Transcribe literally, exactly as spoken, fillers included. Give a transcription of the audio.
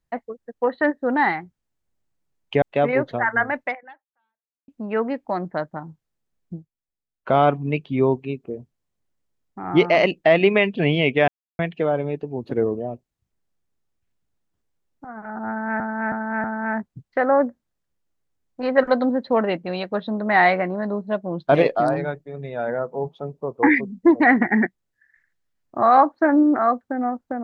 Question सुना है? क्या क्या पूछा प्रयोगशाला आपने? में पहला यौगिक कौन सा था? कार्बनिक यौगिक? ये हाँ। एल, एलिमेंट नहीं है क्या? एलिमेंट के बारे में ही तो पूछ रहे हो क्या आप? आ, चलो, ये चलो तुमसे छोड़ देती हूँ, ये क्वेश्चन तुम्हें आएगा नहीं, मैं दूसरा पूछ अरे लेती हूँ। आएगा क्यों नहीं आएगा, ऑप्शन तो दो कुछ तो। Option option option